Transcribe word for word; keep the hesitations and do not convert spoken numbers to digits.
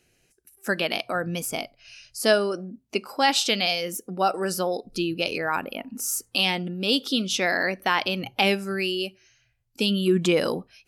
forget it or miss it. So the question is, what result do you get your audience? And making sure that in everything you do,